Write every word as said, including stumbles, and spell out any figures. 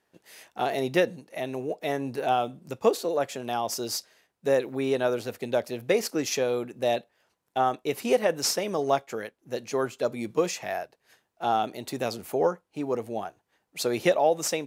uh, and he didn't. And, and uh, the post-election analysis that we and others have conducted basically showed that um, if he had had the same electorate that George W. Bush had um, in two thousand four, he would have won. So he hit all the same